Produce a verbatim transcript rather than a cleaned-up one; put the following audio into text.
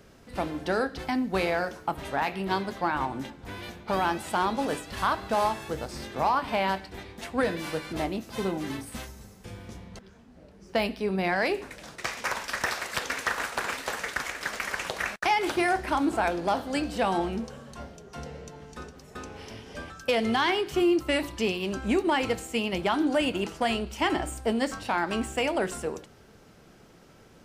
from dirt and wear of dragging on the ground. Her ensemble is topped off with a straw hat trimmed with many plumes. Thank you, Mary. And here comes our lovely Joan. In nineteen fifteen, you might have seen a young lady playing tennis in this charming sailor suit.